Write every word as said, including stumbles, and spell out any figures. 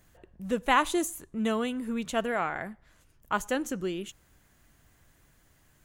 The fascists, knowing who each other are, ostensibly